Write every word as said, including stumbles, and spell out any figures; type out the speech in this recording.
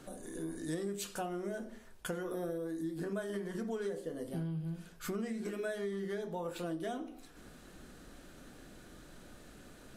Yengip chiqqanini yigirma yilligi bo'layotgan ekan. Shuni yigirma yilga bag'ishlangan